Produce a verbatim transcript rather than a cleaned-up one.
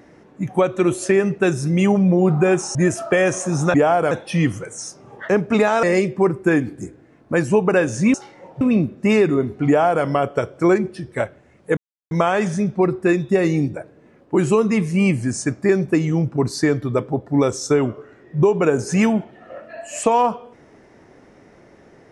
e quatrocentas mil mudas de espécies nativas. Ampliar é importante, mas o Brasil inteiro ampliar a Mata Atlântica é mais importante ainda, pois onde vive setenta e um por cento da população do Brasil, só